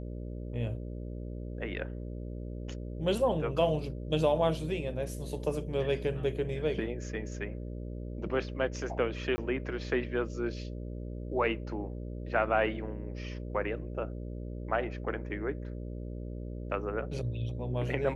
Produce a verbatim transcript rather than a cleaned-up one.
Yeah. Yeah. Mas dá, um, então, dá uns, mas dá uma ajudinha, né? Se não só estás a comer bacon, bacon e bacon. Sim, sim, sim. Depois tu metes então os seis litros, seis vezes oito, já dá aí uns quarenta? Mais? quarenta e oito? Estás a ver? Já tens uma ajudinha.